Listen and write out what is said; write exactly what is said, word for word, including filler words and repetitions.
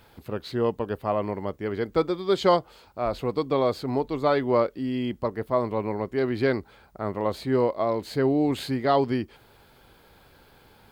fracció pel que fa a la normativa vigent. Tot, de tot això, eh, sobretot de les motos d'aigua i pel que fa doncs, a la normativa vigent en relació al seu ús i gaudi,